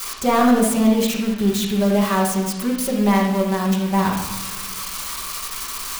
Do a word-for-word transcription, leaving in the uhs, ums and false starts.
Down on the sandy strip of beach below the houses, groups of men were lounging about.